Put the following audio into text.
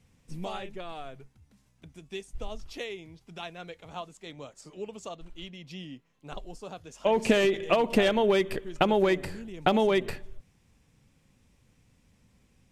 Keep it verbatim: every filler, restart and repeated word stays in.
My God. This does change the dynamic of how this game works. All of a sudden, E D G now also have this... Okay, okay, I'm awake. I'm awake. I'm awake.